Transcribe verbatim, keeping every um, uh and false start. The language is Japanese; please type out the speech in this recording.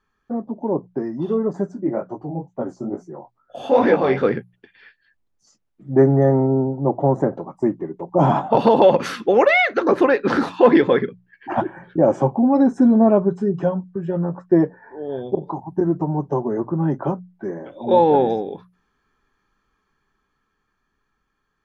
なところっていろいろ設備が整ってたりするんですよ。はいはいはい。電源のコンセントがついてるとか。あれなんかそれ、はいはい。いや、そこまでするなら別にキャンプじゃなくて、どっかホテル泊まった方が良くないかって思ったり。